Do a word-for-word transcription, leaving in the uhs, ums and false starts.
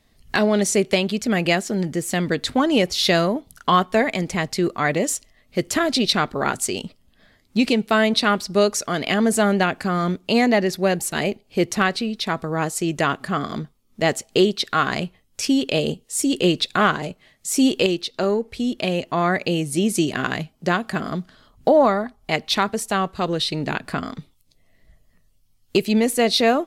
I want to say thank you to my guest on the December twentieth show, author and tattoo artist, Hitachi Chopperazzi. You can find Chop's books on Amazon dot com and at his website, Hitachi Chopperazzi dot com. That's H I T A C H I C H O P A R A Z Z I dot com or at Choppastyle Publishing dot com. If you missed that show,